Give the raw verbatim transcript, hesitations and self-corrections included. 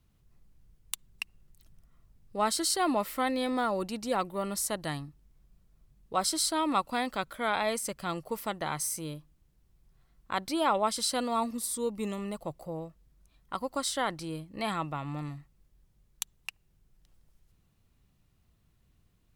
Wɔahyehyɛ mmɔfra nneɛma a wɔde di agorɔ no sɛdan. Wɔahyehyɛ ama kwan kakra a ayɛ sɛ kanko fa da aseɛ. Ade a wɔahyehyɛ no ahosuo binom ne kɔkɔɔ, akokɔsradeɛ ne ahabammono.